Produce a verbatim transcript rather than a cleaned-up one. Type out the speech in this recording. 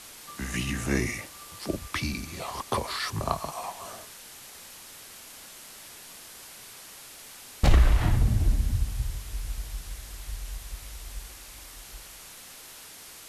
Vivez vos pires cauchemars.